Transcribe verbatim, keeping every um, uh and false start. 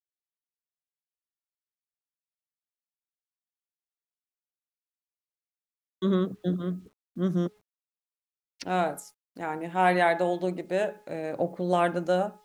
Hı hı. Hı hı. Hı hı. Evet, yani her yerde olduğu gibi, eee, okullarda da